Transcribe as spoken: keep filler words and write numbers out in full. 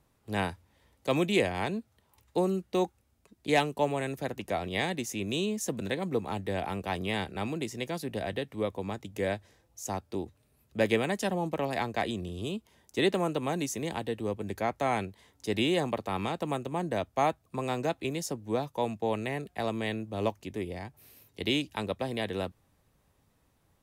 Nah, kemudian untuk yang komponen vertikalnya di sini sebenarnya kan belum ada angkanya, namun di sini kan sudah ada dua koma tiga satu. Bagaimana cara memperoleh angka ini? Jadi teman-teman di sini ada dua pendekatan. Jadi yang pertama teman-teman dapat menganggap ini sebuah komponen elemen balok gitu ya. Jadi anggaplah ini adalah